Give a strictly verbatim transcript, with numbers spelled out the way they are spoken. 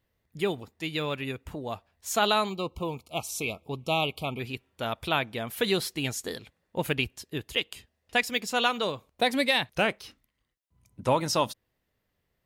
Jo, det gör du ju på zalando punkt se och där kan du hitta plaggen för just din stil och för ditt uttryck. Tack så mycket Zalando! Tack så mycket! Tack! Dagens avsnitt